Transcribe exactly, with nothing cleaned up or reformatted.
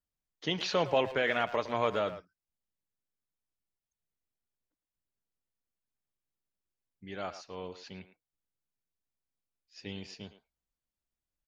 Quem que São Paulo pega na próxima rodada? Mirassol, sim. Sim, sim.